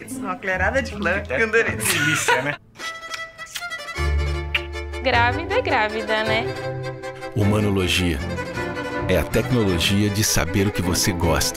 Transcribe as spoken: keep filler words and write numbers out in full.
Snocklerada de flor, Candoreira. Delícia, né? Grávida, grávida, né? Humanologia é a tecnologia de saber o que você gosta.